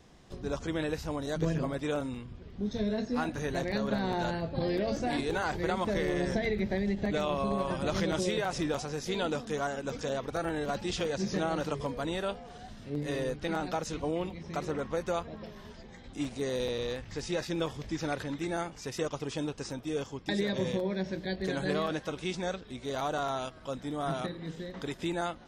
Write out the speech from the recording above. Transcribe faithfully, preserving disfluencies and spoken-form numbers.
de los crímenes de lesa humanidad que bueno, se cometieron muchas gracias. Antes de la, la dictadura militar. Poderosa, y nada, esperamos que, Aires, que también está los, los genocidas y los asesinos, los que, los que apretaron el gatillo y asesinaron a nuestros compañeros, eh, tengan cárcel común, cárcel perpetua, y que se siga haciendo justicia en Argentina, se siga construyendo este sentido de justicia Alia, que, por favor, que nos legó Néstor Kirchner y que ahora continúa Cristina